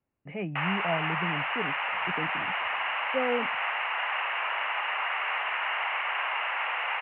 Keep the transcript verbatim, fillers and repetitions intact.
hey, you are living in sin, essentially. So